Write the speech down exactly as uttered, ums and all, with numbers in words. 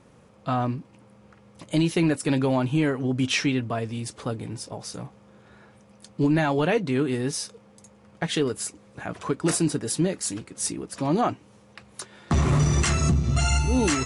Um, anything that's going to go on here will be treated by these plugins also. Well, now what I do is, actually let's have a quick listen to this mix so you can see what's going on. Ooh.